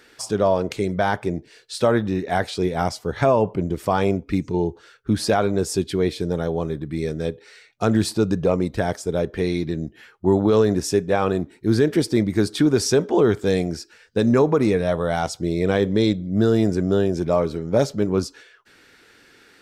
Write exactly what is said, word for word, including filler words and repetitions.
it all and came back and started to actually ask for help and to find people who sat in a situation that I wanted to be in, that understood the dummy tax that I paid and were willing to sit down. And it was interesting because two of the simpler things that nobody had ever asked me, and I had made millions and millions of dollars of investment, was